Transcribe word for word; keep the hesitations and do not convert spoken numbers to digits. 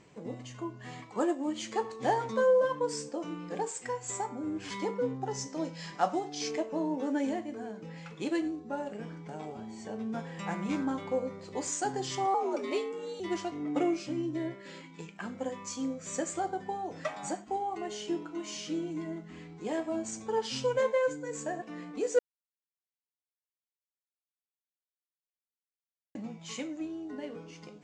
Бочку, коля бочка там была пустой, рассказ о мышке был простой, а бочка полная вина, ибо не барахталась она, а мимо кот усатый шел, ленивый шаг пружиня, и обратился слабый пол за помощью к мужчине. Я вас прошу, любезный сэр, из чем винной ручки.